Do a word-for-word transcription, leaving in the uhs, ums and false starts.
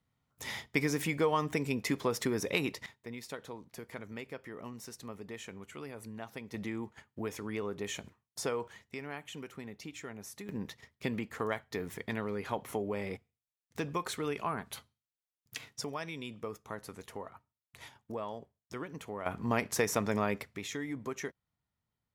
Because if you go on thinking two plus two is eight, then you start to, to kind of make up your own system of addition, which really has nothing to do with real addition. So the interaction between a teacher and a student can be corrective in a really helpful way that books really aren't. So why do you need both parts of the Torah? Well, the written Torah might say something like, be sure you butcher